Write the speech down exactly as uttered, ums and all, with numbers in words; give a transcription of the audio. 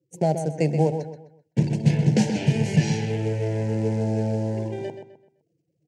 шестнадцатый год.